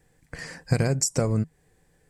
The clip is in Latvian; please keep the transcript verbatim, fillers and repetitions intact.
Redz tavu